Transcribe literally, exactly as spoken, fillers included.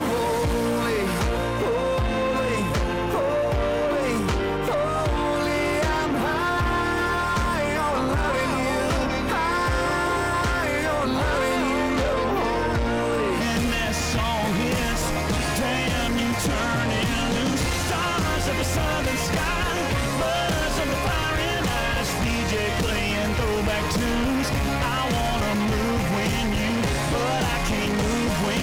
Holy, holy, holy, holy, I'm high on loving you, high on loving you. Holy. And that song hits, damn, you turn and loose. Stars of the southern sky, buzz of the firing eyes, D J playing throwback tunes. I wanna move when you, but I can't move when